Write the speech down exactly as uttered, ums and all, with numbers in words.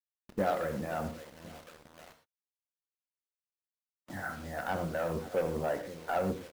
out right now. Oh man, I don't know. So like, I was